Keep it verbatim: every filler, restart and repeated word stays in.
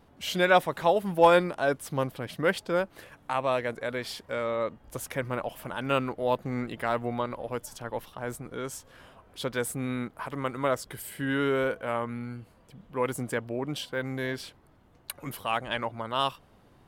schneller verkaufen wollen, als man vielleicht möchte. Aber ganz ehrlich, äh, das kennt man auch von anderen Orten, egal wo man auch heutzutage auf Reisen ist. Stattdessen hatte man immer das Gefühl, ähm, die Leute sind sehr bodenständig und fragen einen auch mal nach,